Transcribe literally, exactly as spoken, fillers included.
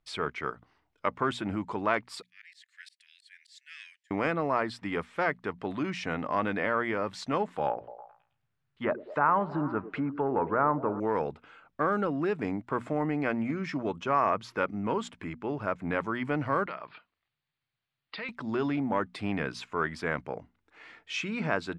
Researcher, a person who collects ice crystals in snow to analyze the effect of pollution on an area of snowfall. Yet thousands of people around the world earn a living performing unusual jobs that most people have never even heard of. Take Lily Martinez, for example. She has a